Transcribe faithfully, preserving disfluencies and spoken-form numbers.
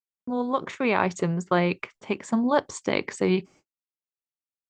More luxury items like take some lipstick so you